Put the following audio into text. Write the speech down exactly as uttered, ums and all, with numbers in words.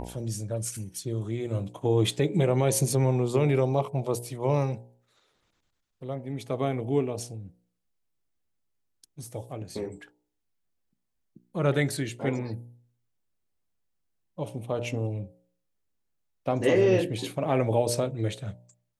von diesen ganzen Theorien und Co. Ich denke mir da meistens immer nur, sollen die doch machen, was die wollen, solange die mich dabei in Ruhe lassen. Ist doch alles Hm. gut. Oder denkst du, ich Also, bin auf dem falschen Dampfer, wenn ich nee, mich von allem raushalten möchte?